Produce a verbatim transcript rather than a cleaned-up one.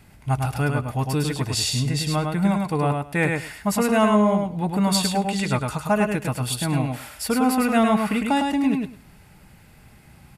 まあ、例えば交通事故で死んでしまうというふうなことがあって、まあ、それであの僕の死亡記事が書かれてたとしても、それはそれであの振り返ってみる